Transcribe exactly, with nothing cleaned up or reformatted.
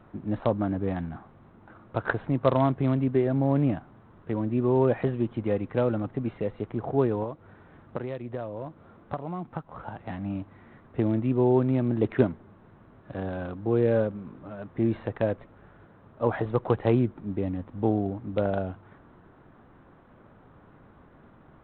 نسابمانە بەیاننا پەکخستنی پەڕەوان پەیوەندی بە ئێمەوە نییە پەیوەندی بەوە حزبێکی دیاریکراوە لە مەکتەبی سیاسیەکەی خۆیەوە بڕیاری داوە پەرلەمان پەکخە ینی پەیوەندی بەوە نییە من لەکوێم بۆیە پێویستە کات ئەو حزبە کۆتایی بێنێت بۆ بە